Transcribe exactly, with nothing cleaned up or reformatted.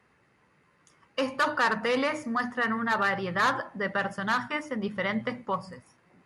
Estos carteles muestran una variedad de personajes en diferentes poses.